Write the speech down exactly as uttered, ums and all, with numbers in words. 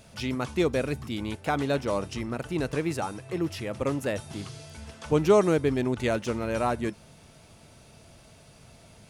Matteo Berrettini, Camila Giorgi, Martina Trevisan e Lucia Bronzetti. Buongiorno e benvenuti al giornale radio